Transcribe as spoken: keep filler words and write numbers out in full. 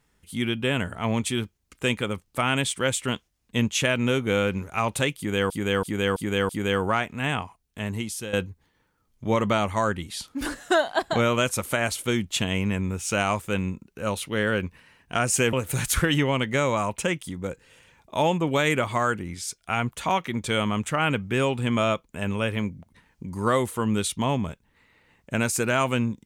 you to dinner. I want you to think of the finest restaurant in Chattanooga, and I'll take you there, you there, you there, you there, you there right now. And he said, what about Hardee's? Well, that's a fast food chain in the South and elsewhere. And I said, well, if that's where you want to go, I'll take you. But on the way to Hardee's, I'm talking to him. I'm trying to build him up and let him grow from this moment. And I said, Alvin,